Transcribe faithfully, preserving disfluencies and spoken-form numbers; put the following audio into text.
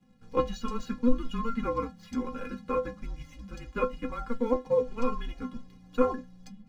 Oggi sono al secondo giorno di lavorazione, restate quindi sintonizzati che manca poco. Buona domenica a tutti, ciao!